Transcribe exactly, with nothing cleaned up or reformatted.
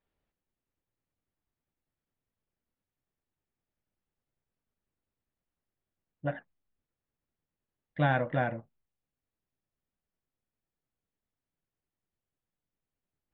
Cla- Claro, claro.